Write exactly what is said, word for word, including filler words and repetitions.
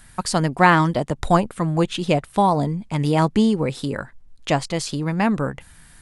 Marks on the ground at the point from which he had fallen and the L B were here, just as he remembered.